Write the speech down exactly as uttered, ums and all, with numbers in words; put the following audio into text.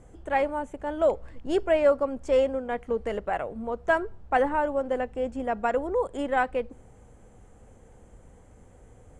త్రైమాసికంలో ఈ ప్రయోగం చేయనున్నట్లు తెలిపారు. మొత్తం పదహారు వందల కేజీల బరువును ఈ రాకెట్